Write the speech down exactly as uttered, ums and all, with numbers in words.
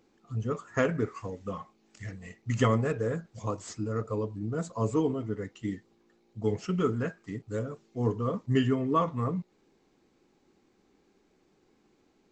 Ancaq hər bir halda, yəni biganə də bu hadisələrə qala bilməz. Azı ona görə ki, qonşu dövlətdir və orada milyonlarla